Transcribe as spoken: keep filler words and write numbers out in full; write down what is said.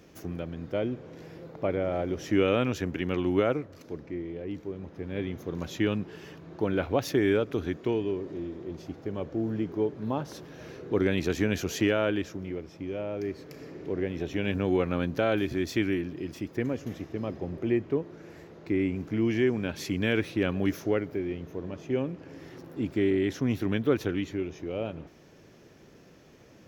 Fundamental para los ciudadanos en primer lugar, porque ahí podemos tener información con las bases de datos de todo el sistema público, más organizaciones sociales, universidades, organizaciones no gubernamentales, es decir, el, el sistema es un sistema completo que incluye una sinergia muy fuerte de información y que es un instrumento al servicio de los ciudadanos.